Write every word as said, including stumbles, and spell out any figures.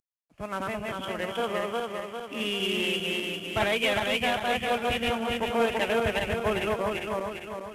sobre todo, y para ella, para ella, para ella, un poco de calor,